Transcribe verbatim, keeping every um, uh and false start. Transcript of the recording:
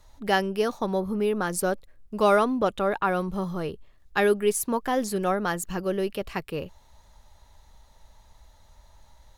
গাঙ্গেয় সমভূমিৰ মাজত গৰম বতৰ আৰম্ভ হয় আৰু গ্ৰীষ্মকাল জুনৰ মাজভাগলৈকে থাকে।